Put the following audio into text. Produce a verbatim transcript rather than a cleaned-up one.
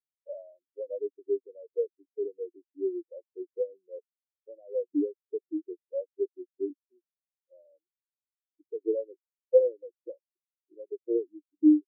Um, one other provision I thought we put in there this year was actually saying that N I L D S strategic access is free, um, because it only, it only makes sense. You know, before it used to be